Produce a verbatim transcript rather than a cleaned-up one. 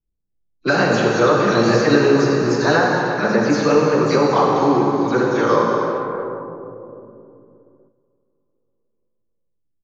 لا، مش اختيارات، احنا الاسئله اللي بنس- بنسالها مثلا في سؤال وانت بتجاوب على طول من غير اختيارات.